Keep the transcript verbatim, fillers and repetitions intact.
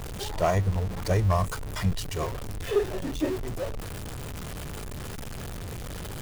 diagonal Daymark paint job.